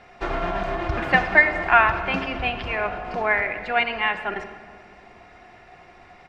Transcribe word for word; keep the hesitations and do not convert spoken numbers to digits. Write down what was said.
So first off, thank you, thank you for joining us on this